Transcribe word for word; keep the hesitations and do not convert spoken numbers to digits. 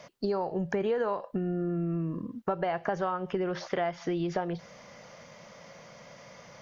Io un periodo, mh, vabbè, a causa anche dello stress degli esami